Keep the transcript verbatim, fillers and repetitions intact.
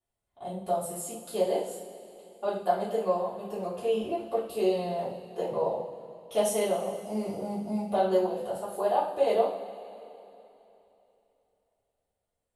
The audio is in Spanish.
Entonces, si quieres, ahorita me tengo, me tengo que ir porque tengo que hacer un, un un par de vueltas afuera, pero